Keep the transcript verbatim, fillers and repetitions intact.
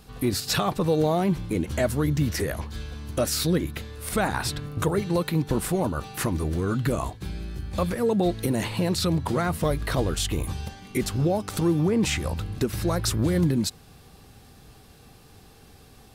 is top of the line in every detail. A sleek, fast, great-looking performer from the word go. Available in a handsome graphite color scheme, its walk-through windshield deflects wind and